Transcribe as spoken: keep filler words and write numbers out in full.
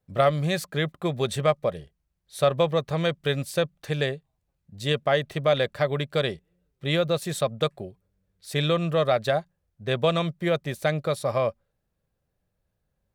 ବ୍ରାହ୍ମୀ ସ୍କ୍ରିପ୍ଟକୁ ବୁଝିବା ପରେ, ସର୍ବପ୍ରଥମେ ପ୍ରିନ୍ସେପ୍ ଥିଲେ ଯିଏ ପାଇଥିବା ଲେଖାଗୁଡ଼ିକରେ ପ୍ରିୟଦସୀ ଶବ୍ଦକୁ ସିଲୋନ୍‌ର ରାଜା ଦେବନମ୍ପିୟ ତିସାଙ୍କ ସହ